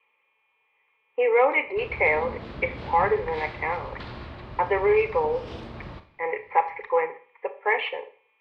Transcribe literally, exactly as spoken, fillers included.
He wrote a detailed, if partisan, account of the revolt and its subsequent suppression.